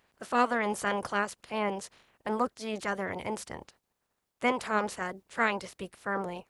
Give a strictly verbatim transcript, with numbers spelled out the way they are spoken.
The father and son clasped hands and looked at each other an instant. Then Tom said, trying to speak firmly,